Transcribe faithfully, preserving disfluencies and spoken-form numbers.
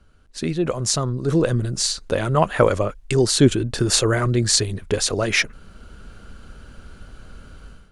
Seated on some little eminence, they are not, however, ill-suited to the surrounding scene of desolation.